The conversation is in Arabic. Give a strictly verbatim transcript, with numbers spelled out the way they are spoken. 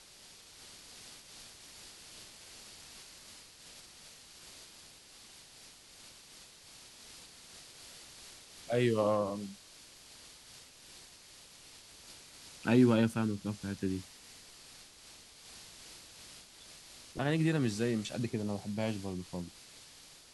ايوه اه. ايوه ايوه فاهمك اه في الحته دي. اغاني جديده مش زي، مش قد كده، انا ما بحبهاش برضه خالص.